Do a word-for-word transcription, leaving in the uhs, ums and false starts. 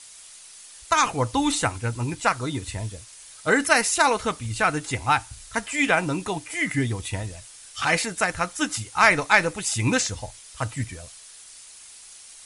大伙都想着能嫁给有钱人，而在夏洛特笔下的简爱，她居然能够拒绝有钱人，还是在她自己爱都爱得不行的时候，她拒绝了。